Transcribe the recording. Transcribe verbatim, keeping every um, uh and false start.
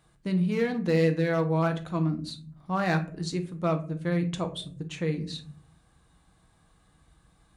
Then here and there there are wide commons, high up as if above the very tops of the trees.